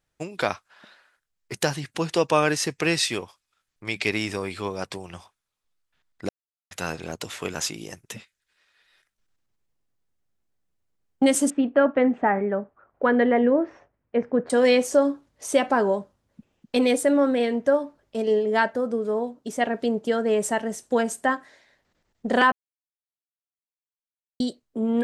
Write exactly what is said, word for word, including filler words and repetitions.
Nunca. ¿Estás dispuesto a pagar ese precio, mi querido hijo gatuno? La respuesta del gato fue la siguiente. Necesito pensarlo. Cuando la luz escuchó eso, se apagó. En ese momento, el gato dudó y se arrepintió de esa respuesta rápida y no